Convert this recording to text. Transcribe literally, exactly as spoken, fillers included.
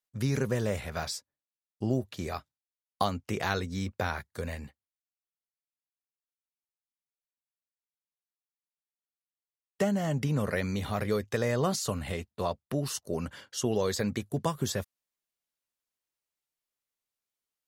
Virve Lehväs, lukija Antti L J Pääkkönen. Tänään Dinoremmi harjoittelee lassonheittoa puskun suloisen pikku pakyse.